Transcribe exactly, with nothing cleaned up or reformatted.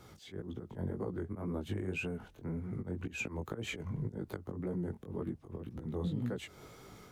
uzdatniania wody. Mam nadzieję, że w tym najbliższym okresie te problemy powoli, powoli będą znikać.